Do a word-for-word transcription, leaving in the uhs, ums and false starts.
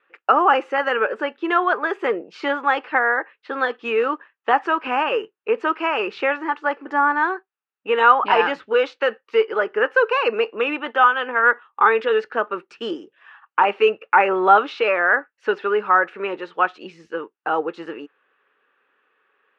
Oh, I said that. About, it's like, you know what? Listen, she doesn't like her. She doesn't like you. That's okay. It's okay. Cher doesn't have to like Madonna. You know, yeah. I just wish that, like, that's okay. Maybe Madonna and her are each other's cup of tea. I think I love Cher, so it's really hard for me. I just watched East of, uh, Witches of East.